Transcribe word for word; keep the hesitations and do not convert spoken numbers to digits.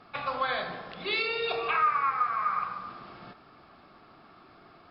The win.